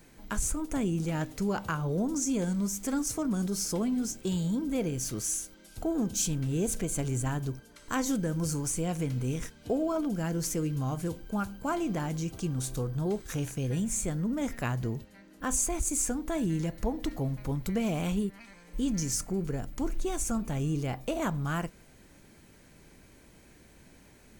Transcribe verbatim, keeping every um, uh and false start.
A Santa Ilha atua há onze anos transformando sonhos em endereços. Com um time especializado, ajudamos você a vender ou alugar o seu imóvel com a qualidade que nos tornou referência no mercado. Acesse santa ilha ponto com ponto b r e descubra por que a Santa Ilha é a marca